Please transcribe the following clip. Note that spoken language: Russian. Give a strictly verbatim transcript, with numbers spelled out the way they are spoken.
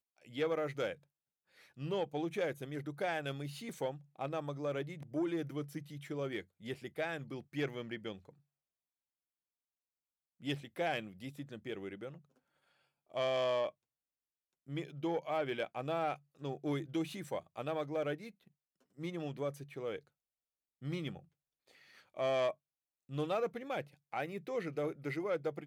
Ева рождает. Но, получается, между Каином и Сифом она могла родить более двадцати человек, если Каин был первым ребенком. Если Каин действительно первый ребенок, до Авеля она, ну, ой, до Сифа она могла родить минимум двадцать человек. Минимум. Но надо понимать, они тоже доживают до